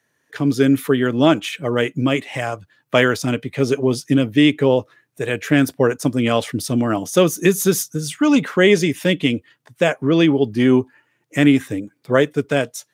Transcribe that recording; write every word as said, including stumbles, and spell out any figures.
comes in for your lunch, all right, might have virus on it because it was in a vehicle that had transported something else from somewhere else. So it's, it's this, this really crazy thinking that that really will do anything, right? That that's